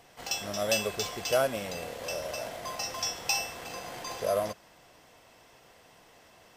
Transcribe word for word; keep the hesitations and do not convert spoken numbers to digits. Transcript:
non avendo questi piani eh,